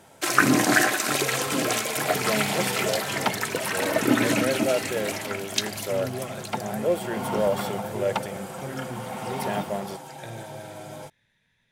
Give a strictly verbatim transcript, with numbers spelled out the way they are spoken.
Right about there is where those roots are. And those roots are also collecting tampons.